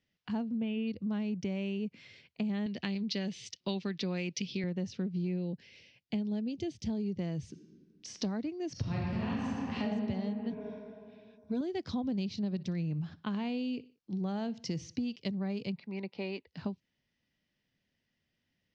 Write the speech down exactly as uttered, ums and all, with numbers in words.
have made my day, and I'm just overjoyed to hear this review. And let me just tell you this, starting this podcast has been really the culmination of a dream. I love to speak and write and communicate. Hope